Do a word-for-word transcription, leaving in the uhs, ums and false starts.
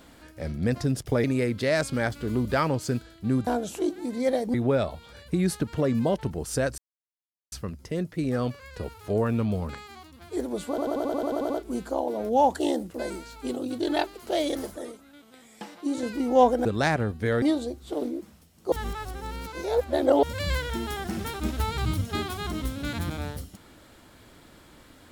And Minton's play jazz master Lou Donaldson knew down the street you hear that well. He used to play multiple sets from ten p.m. till four in the morning. It was what we call a walk-in place. You know, you didn't have to pay anything. You just be walking. The latter very music, so you go. Yeah, they know.